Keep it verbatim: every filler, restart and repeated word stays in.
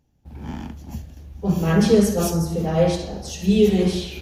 Und manches, was uns vielleicht als schwierig